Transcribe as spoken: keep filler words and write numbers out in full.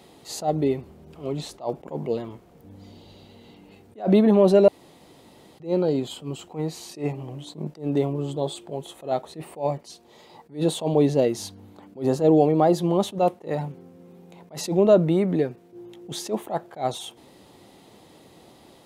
saber onde está o problema. E a Bíblia, irmãos, ela ordena isso, nos conhecermos, entendermos os nossos pontos fracos e fortes. Veja só Moisés. Moisés era o homem mais manso da terra. Mas segundo a Bíblia, o seu fracasso